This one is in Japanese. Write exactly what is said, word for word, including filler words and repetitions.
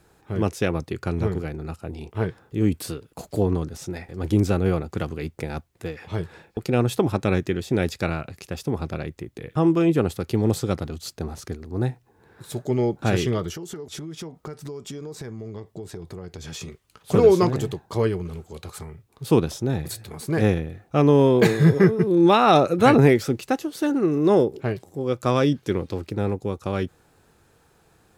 はい、松山という歓楽街の中に、はい、唯一孤高のですね、まあ、銀座のようなクラブが一軒あって、はい、沖縄の人も働いているし内地から来た人も働いていて、半分以上の人は着物姿で写ってますけれどもね。そこの写真がでしょ、はい、それは就職活動中の専門学校生を捉えた写真。これをなんかちょっと可愛い女の子がたくさんそうですね写ってますね。えー、あのまあただね、はい、その北朝鮮の子が可愛いっていうのと沖縄の子が可愛い